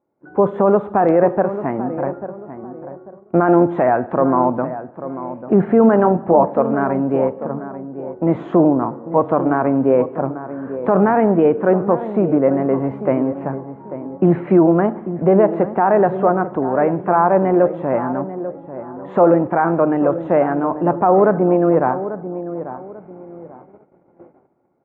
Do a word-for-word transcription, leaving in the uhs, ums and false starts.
può solo sparire per sempre. Ma non c'è altro modo. Il fiume non può tornare indietro. Nessuno può tornare indietro. Tornare indietro è impossibile nell'esistenza. Il fiume deve accettare la sua natura, entrare nell'oceano. Solo entrando nell'oceano la paura diminuirà.